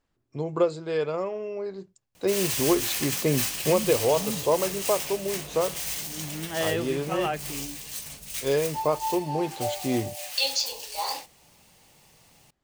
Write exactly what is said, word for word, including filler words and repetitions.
No Brasileirão, ele tem dois, que tem uma derrota só, mas empatou muito, sabe? Uhum, é, eu Aí vi ele não falar que. é, empatou muito, acho que